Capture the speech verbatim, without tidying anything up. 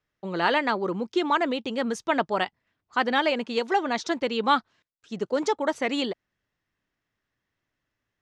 உங்களால நான் ஒரு முக்கியமான மீட்டிங்க மிஸ் பண்ண போறேன். அதனால எனக்கு எவ்வளவு நஷ்டம் தெரியுமா? இது கொஞ்சம் கூட சரியில்ல.